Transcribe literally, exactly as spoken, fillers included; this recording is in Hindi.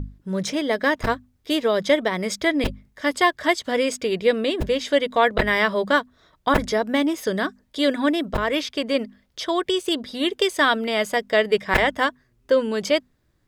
मुझे लगा था कि रॉजर बैनिस्टर ने खचाखच भरे स्टेडियम में विश्व रिकॉर्ड बनाया होगा और जब मैंने सुना कि उन्होंने बारिश के दिन छोटी सी भीड़ के सामने ऐसा कर दिखाया था तो मुझे